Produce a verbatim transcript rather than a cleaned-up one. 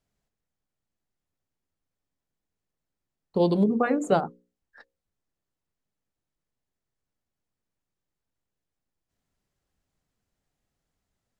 Todo mundo vai usar.